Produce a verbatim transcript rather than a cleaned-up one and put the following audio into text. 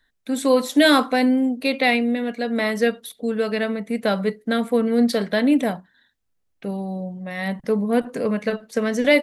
तू सोचना अपन के टाइम में, मतलब मैं जब स्कूल वगैरह में थी तब इतना फोन वोन चलता नहीं था। तो मैं तो बहुत, मतलब समझ रहा है,